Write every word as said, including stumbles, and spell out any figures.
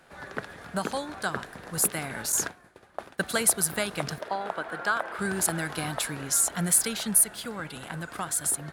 The whole dock was theirs. The place was vacant of all but the dock crews and their gantries, and the station's security and the processing